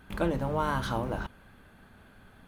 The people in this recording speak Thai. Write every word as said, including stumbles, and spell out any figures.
ก็เลยต้องว่าเขาเหรอ